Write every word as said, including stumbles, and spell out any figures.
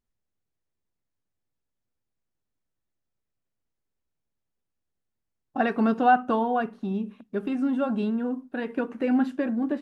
Olha, como eu tô à toa aqui, eu fiz um joguinho para que eu tenha umas perguntas